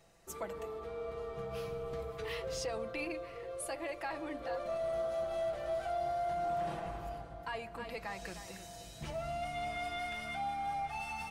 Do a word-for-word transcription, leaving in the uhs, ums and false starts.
पडते. शेवटी सगळे काय म्हणतात, आई कुठे काय करते.